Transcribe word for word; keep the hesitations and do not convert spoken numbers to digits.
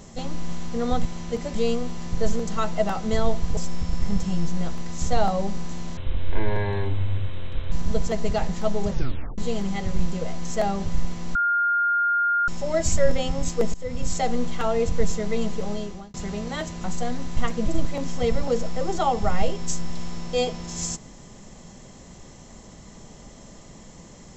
The normal packaging doesn't talk about milk, contains milk. So, um. looks like they got in trouble with the packaging and they had to redo it. So, four servings with thirty-seven calories per serving if you only eat one serving. That's awesome. Packaging and cream flavor was, it was all right. It's